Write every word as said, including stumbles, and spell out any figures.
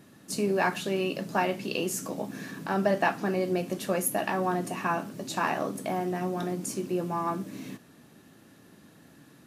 to actually apply to P A school. Um, but at that point I did make the choice that I wanted to have a child and I wanted to be a mom.